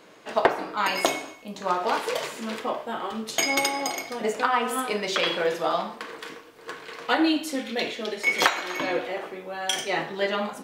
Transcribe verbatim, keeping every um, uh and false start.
pop some ice into our glasses. I'm going to pop that on top. Like There's that. ice in the shaker as well. I need to make sure this isn't going to go everywhere. Yeah. Lid on. That's